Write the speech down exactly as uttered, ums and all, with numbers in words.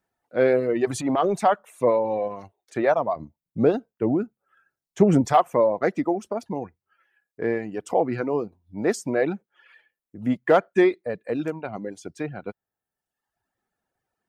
Jeg vil sige mange tak for, til jer, der var med derude. Tusind tak for rigtig gode spørgsmål. Jeg tror, vi har nået næsten alle. Vi gør det, at alle dem, der har meldt sig til her, der